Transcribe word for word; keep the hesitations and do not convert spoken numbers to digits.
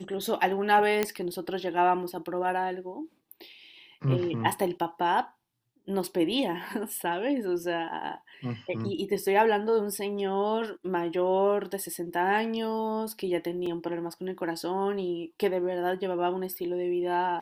incluso alguna vez que nosotros llegábamos a probar algo, eh, Ujú, hasta el papá nos pedía, ¿sabes? O sea, eh, ujú, y, y te estoy hablando de un señor mayor de sesenta años que ya tenía un problemas con el corazón y que de verdad llevaba un estilo de vida